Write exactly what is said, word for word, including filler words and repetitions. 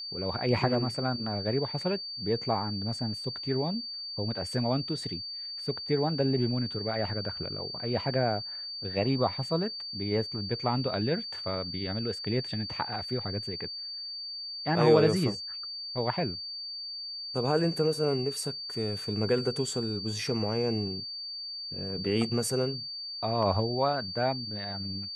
ولو اي حاجه امم مثلا غريبه حصلت بيطلع عند مثلا السوك تير واحد. هو متقسمه واحد اتنين تلاته. السوك تير واحد ده اللي بيمونيتور بقى اي حاجه داخله. لو اي حاجه غريبه حصلت بيطلع, بيطلع عنده اليرت، فبيعمل له اسكليت عشان يتحقق فيه وحاجات زي كده. يعني هو ايوه ايوه فاهم. لذيذ، هو حلو. طب هل انت مثلا نفسك في المجال ده توصل لبوزيشن معين، آه، بعيد مثلا؟ اه هو ده م-